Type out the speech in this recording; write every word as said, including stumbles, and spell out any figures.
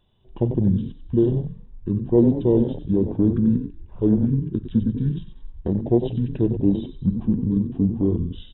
Companies plan and prioritize their graduate hiring activities and costly campus recruitment programs.